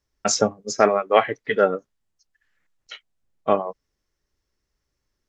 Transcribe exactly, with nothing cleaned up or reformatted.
مثلا مثلا الواحد كده. اه